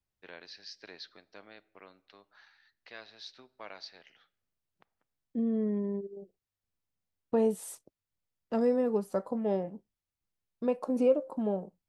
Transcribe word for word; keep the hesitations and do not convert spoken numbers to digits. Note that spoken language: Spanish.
Liberar ese estrés. Cuéntame de pronto, ¿qué haces tú para hacerlo? Mm, pues a mí me gusta como, me considero como